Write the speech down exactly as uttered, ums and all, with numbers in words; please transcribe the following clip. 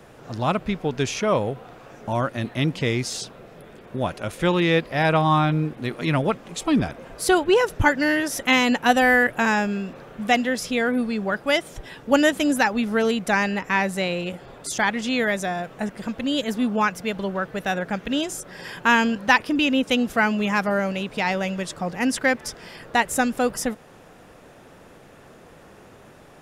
A lot of people at this show are an Encase, what, affiliate, add-on, you know, what, explain that. So we have partners and other um, vendors here who we work with. One of the things that we've really done as a strategy or as a, as a company is we want to be able to work with other companies. Um, that can be anything from, we have our own A P I language called Enscript that some folks have